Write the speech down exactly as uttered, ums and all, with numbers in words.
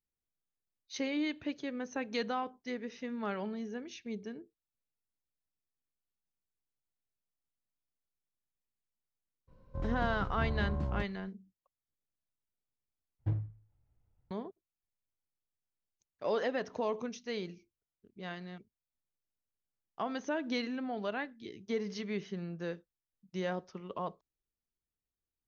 Şeyi peki mesela Get Out diye bir film var. Onu izlemiş miydin? Ha, aynen, aynen. O, o evet, korkunç değil. Yani ama mesela gerilim olarak ge- gerici bir filmdi diye hatırlıyorum.